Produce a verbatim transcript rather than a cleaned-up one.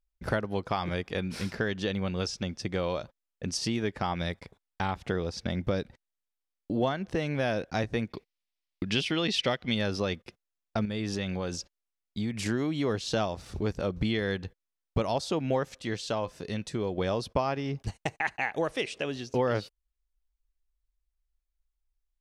incredible comic, and encourage anyone listening to go and see the comic after listening. But one thing that I think just really struck me as like amazing was you drew yourself with a beard, but also morphed yourself into a whale's body or a fish. That was just or a